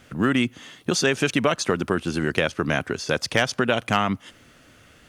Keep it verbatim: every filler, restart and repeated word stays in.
Rudy, you'll save fifty bucks toward the purchase of your Casper mattress. That's Casper dot com.